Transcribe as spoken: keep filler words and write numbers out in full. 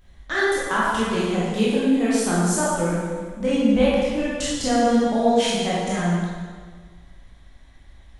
And after they had given her some supper, they begged her to tell them all she had done.